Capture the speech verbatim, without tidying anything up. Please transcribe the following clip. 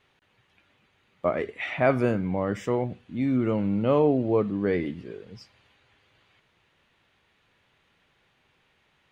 By heaven, Marshall, you don't know what rage is.